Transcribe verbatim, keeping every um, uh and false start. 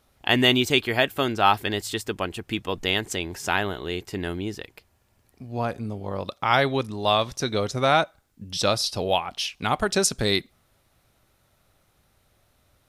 And then you take your headphones off and it's just a bunch of people dancing silently to no music. What in the world? I would love to go to that just to watch, not participate.